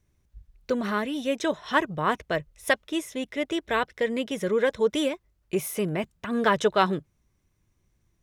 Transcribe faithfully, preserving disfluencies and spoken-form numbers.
तुम्हारी ये जो हर बात पर सबकी स्वीकृति प्राप्त करने की ज़रूरत होती है, इससे मैं तंग आ चुका हूँ।